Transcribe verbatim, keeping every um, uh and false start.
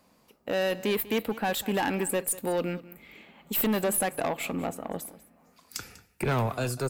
äh, D F B-Pokalspiele angesetzt wurden. Ich finde, das sagt auch schon was aus. Genau, also das